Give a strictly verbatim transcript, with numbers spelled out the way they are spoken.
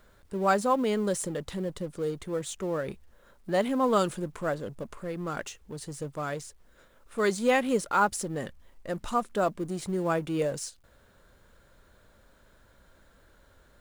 The wise old man listened attentively to her story. "Let him alone for the present, but pray much," was his advice, "for as yet he is obstinate and puffed up with these new ideas."